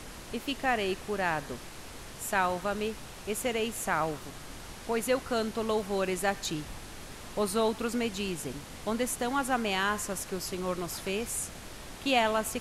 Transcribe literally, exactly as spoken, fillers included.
e ficarei curado. Salva-me, e serei salvo, pois eu canto louvores a ti. Os outros me dizem: onde estão as ameaças que o Senhor nos fez? Que elas se